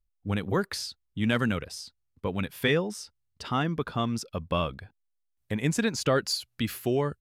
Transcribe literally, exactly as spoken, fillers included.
When it works, you never notice. But when it fails, time becomes a bug. An incident starts before